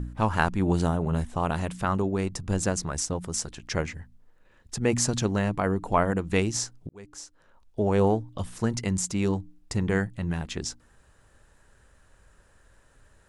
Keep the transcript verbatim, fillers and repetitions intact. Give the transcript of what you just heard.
How happy was I when I thought I had found a way to possess myself of such a treasure. To make such a lamp I required a vase, wicks, oil, a flint and steel, tinder, and matches.